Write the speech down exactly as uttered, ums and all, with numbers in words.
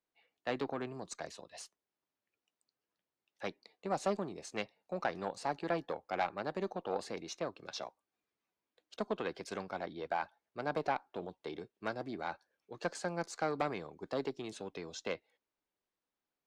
台所にも使えそうです。はい。では最後にですね、今回のサーキュライトから学べることを整理しておきましょう。一言で結論から言えば、学べたと思っている学びは、お客さんが使う場面を具体的に想定をして、